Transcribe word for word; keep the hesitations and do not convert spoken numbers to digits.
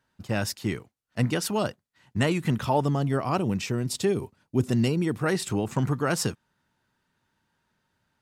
Podcast Q. And guess what? Now you can call them on your auto insurance too with the Name Your Price tool from Progressive.